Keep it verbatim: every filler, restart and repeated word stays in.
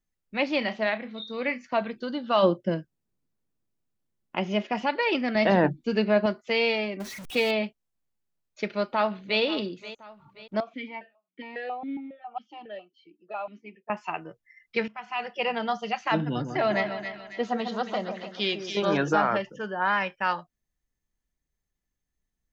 Imagina, você vai pro futuro e descobre tudo e volta. Aí você já fica sabendo, né? Tipo, É, tudo que vai acontecer, não sei o quê. Tipo, talvez não seja tão emocionante, igual você ir pro passado. Porque o passado, querendo ou não, você já sabe o que uhum. aconteceu, né? Especialmente você, né? Que, que Sim, voltou a exato. estudar e tal.